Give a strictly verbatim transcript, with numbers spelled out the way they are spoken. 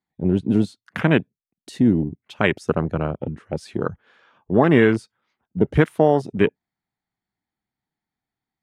And there's there's kind of two types that I'm going to address here. One is the pitfalls that